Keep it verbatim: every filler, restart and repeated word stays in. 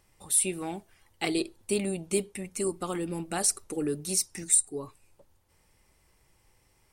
suivant, elle est élue députée au Parlement basque pour le Guipuscoa.